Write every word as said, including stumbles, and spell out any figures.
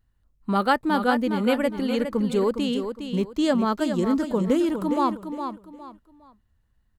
மகாத்மா காந்தி நினைவிடத்தில் இருக்கும் ஜோதி நித்தியமாக எரிந்து கொண்டே இருக்குமாம்.